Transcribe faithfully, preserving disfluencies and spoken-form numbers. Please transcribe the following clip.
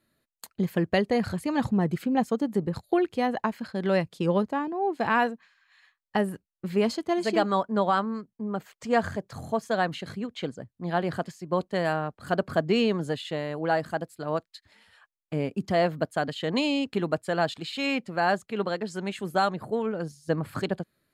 לפלפל את היחסים, אנחנו מעדיפים לעשות את זה בחול, כי אז אף אחד לא יכיר אותנו, ואז, אז, ויש את אלה ש... זה גם נורא מבטיח את חוסר ההמשכיות של זה. נראה לי אחת הסיבות, אחד הפחדים, זה שאולי אחד הצלעות יתאהב בצד השני, כאילו בצלע השלישית, ואז כאילו ברגע שזה מישהו זר מחול, אז זה מפחיד את